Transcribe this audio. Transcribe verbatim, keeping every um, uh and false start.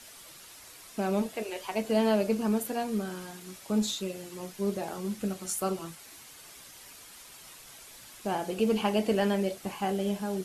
فممكن الحاجات اللي انا بجيبها مثلا ما ما تكونش موجودة، او ممكن افصلها. فبجيب الحاجات اللي انا مرتاحة ليها